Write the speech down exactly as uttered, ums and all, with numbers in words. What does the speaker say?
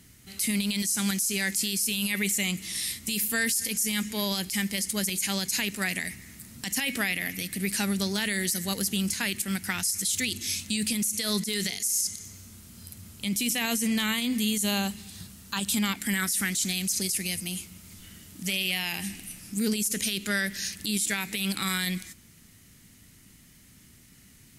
tuning into someone's C R T, seeing everything. The first example of Tempest was a teletypewriter. A typewriter. They could recover the letters of what was being typed from across the street. You can still do this. In two thousand nine, these, uh, I cannot pronounce French names, please forgive me. They uh, released a paper eavesdropping on